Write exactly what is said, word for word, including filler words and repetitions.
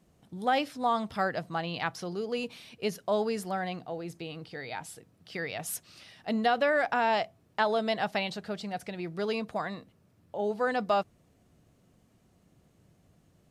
lifelong part of money, absolutely, is always learning, always being curious. Curious. Another uh, element of financial coaching that's going to be really important over and above